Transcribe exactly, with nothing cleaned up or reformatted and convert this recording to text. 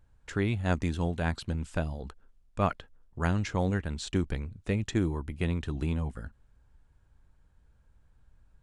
Tree have these old axemen felled, but, round-shouldered and stooping, they too were beginning to lean over.